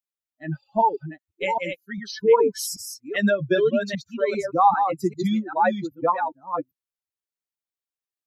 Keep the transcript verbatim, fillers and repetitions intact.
and hope and, and, and for your choice yep. and the ability to praise God and to do life with God. God.